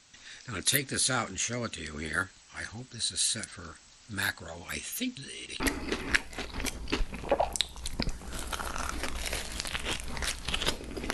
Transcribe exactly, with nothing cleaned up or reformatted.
I'm going to take this out and show it to you here. I hope this is set for macro. I think